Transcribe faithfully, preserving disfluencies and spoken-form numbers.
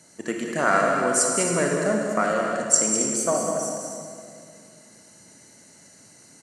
with a guitar, was sitting by the campfire and singing songs.